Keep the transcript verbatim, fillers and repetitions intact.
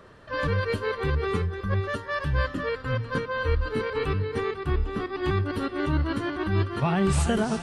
वायसरा